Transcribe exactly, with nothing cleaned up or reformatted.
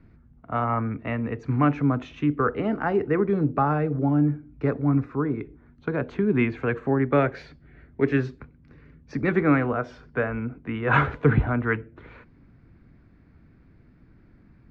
Um, and it's much, much cheaper. And I they were doing buy one, get one free. So I got two of these for like forty bucks, which is significantly less than the uh, three hundred